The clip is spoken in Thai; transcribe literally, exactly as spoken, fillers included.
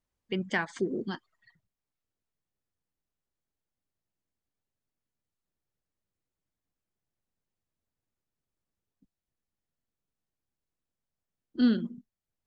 เป็นจ่าฝูงอ่ะอืม